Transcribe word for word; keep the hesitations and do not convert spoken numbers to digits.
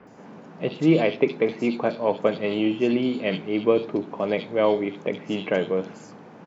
actually I take taxi quite often and usually am able to connect well with taxi drivers